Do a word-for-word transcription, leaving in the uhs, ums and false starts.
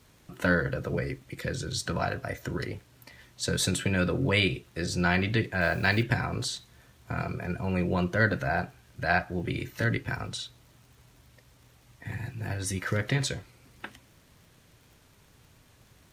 third of the weight because it's divided by three. So since we know the weight is ninety, uh, ninety pounds, um, and only one third of that, that will be thirty pounds. And that is the correct answer.